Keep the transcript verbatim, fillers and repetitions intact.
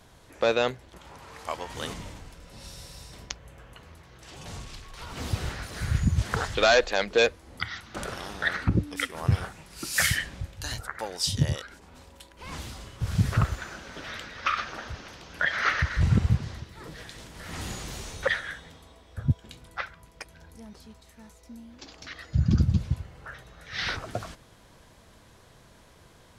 by them? Probably. Should I attempt it? Uh, if you wanna. That's bullshit. Don't you trust me?